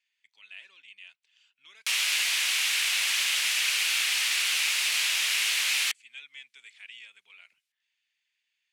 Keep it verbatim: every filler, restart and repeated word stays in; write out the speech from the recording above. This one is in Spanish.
Con la aerolínea no era... que finalmente dejaría de volar.